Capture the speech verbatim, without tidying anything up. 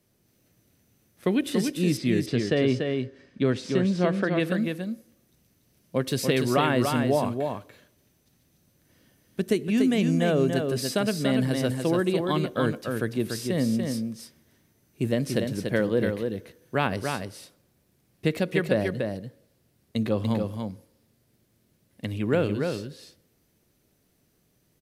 For which, For is, which easier is easier to say, to say your sins, your sins are, forgiven, are forgiven, or to say, or to rise, say rise and, walk. and walk? But that but you, that may, you know may know that the Son of Man has authority, authority on earth to forgive, to forgive sins, sins, he then he said, then to, the said paralytic, to the paralytic, Rise, rise pick up, pick your, up bed your bed and go home. And, go home. and he rose. And he rose